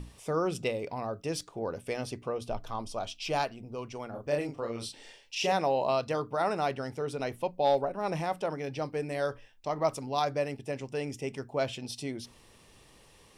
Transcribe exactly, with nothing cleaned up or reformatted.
Thursday on our Discord at fantasypros.com slash chat. You can go join our Betting Pros channel. Uh, Derek Brown and I, during Thursday Night Football, right around the halftime, we're going to jump in there, talk about some live betting potential things, take your questions too.